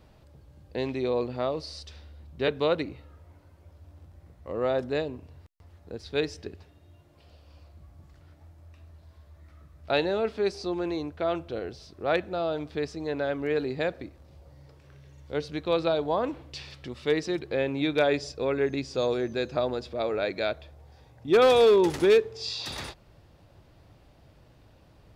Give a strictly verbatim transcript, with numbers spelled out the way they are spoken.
In the old house, dead body. All right then, let's face it. I never faced so many encounters. Right now I'm facing and I'm really happy. It's because I want to face it, and you guys already saw it, that how much power I got. Yo, bitch!